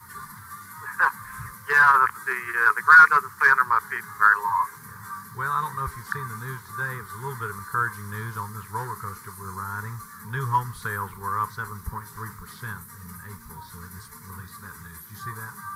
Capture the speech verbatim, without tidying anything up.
Yeah, the the, uh, the ground doesn't stay under my feet for very long. Well, I don't know if you've seen the news today. It was a little bit of encouraging news on this roller coaster we're riding. New home sales were up seven point three percent in April, so they just released that news. Did you see that?